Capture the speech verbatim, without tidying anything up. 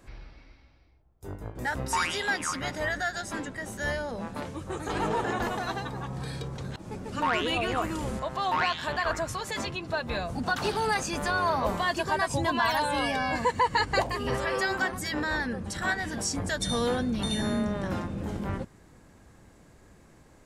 납치지만 집에 데려다줬으면 좋겠어요. 오빠 오빠 가다가 저 소세지 김밥이요. 오빠 피곤하시죠? 오빠 저 가다 보고 말하세요. 이게 설정 같지만 차 안에서 진짜 저런 얘기를 합니다.